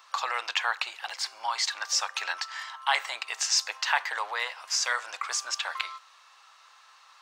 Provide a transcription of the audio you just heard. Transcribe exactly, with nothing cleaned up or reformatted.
colour in the turkey, and it's moist and it's succulent. I think it's a spectacular way of serving the Christmas turkey.